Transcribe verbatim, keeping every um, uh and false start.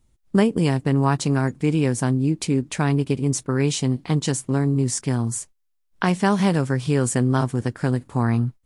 Lately I've been watching art videos on YouTube trying to get inspiration and just learn new skills. I fell head over heels in love with acrylic pouring.